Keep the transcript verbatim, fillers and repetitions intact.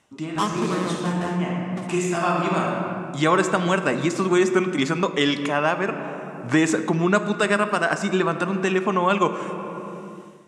Tiene una araña que estaba viva y ahora está muerta. Y estos güeyes están utilizando el cadáver de esa, como una puta garra para así levantar un teléfono o algo.